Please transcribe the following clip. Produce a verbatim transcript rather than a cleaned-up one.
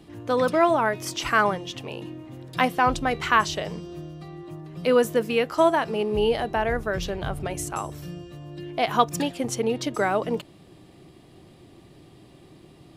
The liberal arts challenged me. I found my passion. It was the vehicle that made me a better version of myself. It helped me continue to grow and